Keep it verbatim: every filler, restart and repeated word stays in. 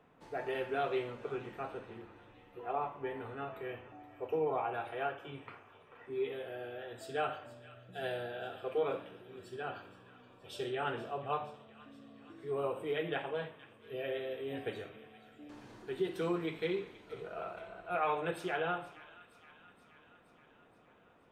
بعد إبلاغي من قبل دكاترة العراق بأن هناك خطورة على حياتي في انسلاخ خطورة انسلاخ الشريان الأبهر وفي أي لحظة ينفجر، فجئت لكي أعرض نفسي على